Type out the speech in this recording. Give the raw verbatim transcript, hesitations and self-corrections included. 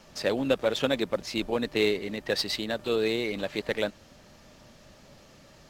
Segunda persona que participó en este, en este asesinato de, en la fiesta clandestina.